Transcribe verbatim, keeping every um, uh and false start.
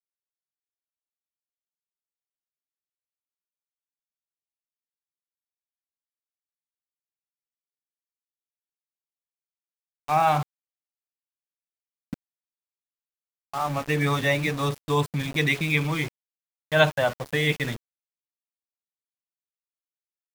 हाँ हाँ, मजे भी हो जाएंगे, दोस्त दोस्त मिलके देखेंगे मूवी। क्या लगता है आपको, सही है कि नहीं?